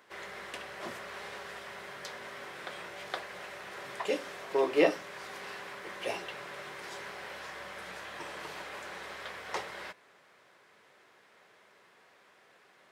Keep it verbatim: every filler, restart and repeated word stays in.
Okay, हो गया plant.